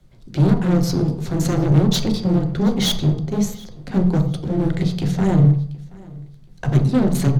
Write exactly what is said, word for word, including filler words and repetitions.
Wer also von seiner menschlichen Natur bestimmt ist, kann Gott unmöglich gefallen. Aber ihr seid